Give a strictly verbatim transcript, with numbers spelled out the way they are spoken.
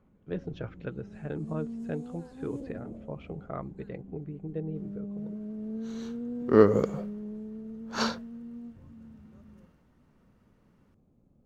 Wissenschaftler des Helmholtz-Zentrums für Ozeanforschung haben Bedenken wegen der Nebenwirkungen. Äh.